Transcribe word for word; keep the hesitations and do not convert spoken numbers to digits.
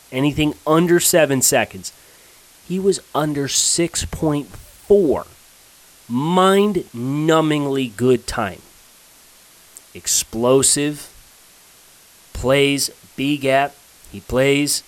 Anything under seven seconds. He was under six point four. Mind-numbingly good time. Explosive. Plays B-gap. He plays